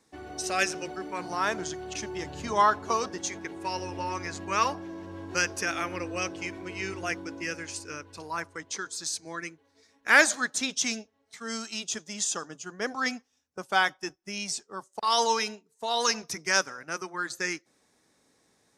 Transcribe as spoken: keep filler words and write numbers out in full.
Sizable group online. There should be a Q R code that you can follow along as well. But uh, I want to welcome you, like with the others, uh, to Lifeway Church this morning. As we're teaching through each of these sermons, remembering the fact that these are following, falling together. In other words, they